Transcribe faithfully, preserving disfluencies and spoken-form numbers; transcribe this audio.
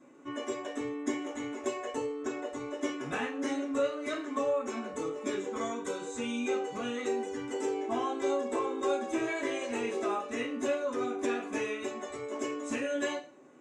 A man named William Morgan took his girl to see a play. On the homeward journey they stopped into a cafe. Soon it